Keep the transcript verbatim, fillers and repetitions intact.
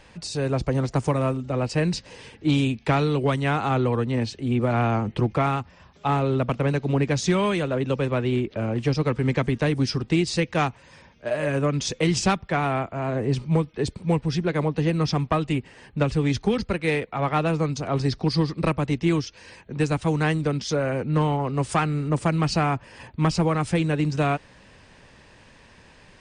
L'Espanyol està fora de, de l'ascens i cal guanyar a Logroñés. I va trucar al Departament de Comunicació i el David López va dir eh, jo sóc el primer capità i vull sortir. Sé que eh, doncs, ell sap que eh, és, molt, és molt possible que molta gent no s'empalti del seu discurs, perquè a vegades doncs, els discursos repetitius des de fa un any doncs, eh, no, no fan, no fan massa, massa bona feina dins de